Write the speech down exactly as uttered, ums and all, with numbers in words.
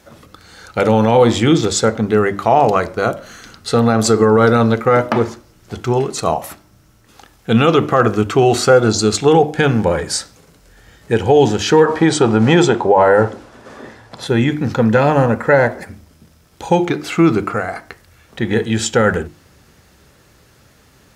I don't always use a secondary caul like that. Sometimes I go right on the crack with the tool itself. Another part of the tool set is this little pin vise. It holds a short piece of the music wire so you can come down on a crack and poke it through the crack to get you started.